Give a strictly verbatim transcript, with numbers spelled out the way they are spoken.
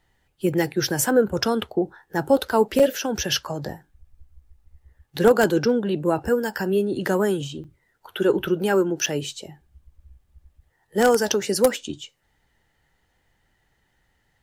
Jednak już na samym początku napotkał pierwszą przeszkodę. Droga do dżungli była pełna kamieni i gałęzi, które utrudniały mu przejście. Leo zaczął się złościć.